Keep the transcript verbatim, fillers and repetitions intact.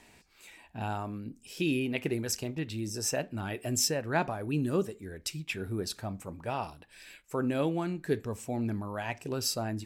Um, he, Nicodemus, came to Jesus at night and said, "Rabbi, we know that you're a teacher who has come from God, for no one could perform the miraculous signs